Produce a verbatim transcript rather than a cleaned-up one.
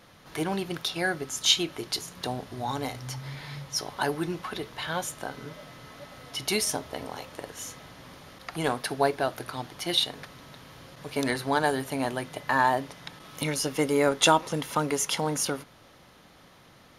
they don't even care if it's cheap, they just don't want it. So I wouldn't put it past them to do something like this, you know, to wipe out the competition. Okay, and there's one other thing I'd like to add. Here's a video, Joplin fungus killing cervical